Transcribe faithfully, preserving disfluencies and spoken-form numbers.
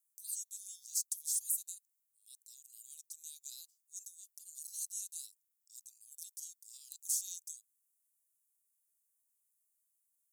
ಎಷ್ಟು ವಿಶ್ವಾಸ ಅದ ಮತ್ತ ಅವ್ರ ನಡವಳಿಕೆನ್ಯಾಗ ಒಂದು ಒಪ್ಪ ಮರ್ಯಾದೆ ಅದ ಅದನ್ನ ನೋಡ್ಲಿಕ್ಕೆ ಬಹಳ ಖುಷಿ ಆಯ್ತು.